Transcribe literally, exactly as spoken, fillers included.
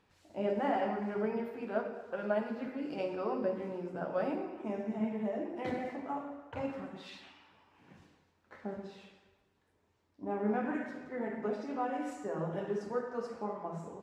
And then we're going to bring your feet up at a ninety degree angle and bend your knees that way. Hands behind your head. And you're going to come up and crunch. Crunch. Now remember to keep your lifting body still and just work those core muscles.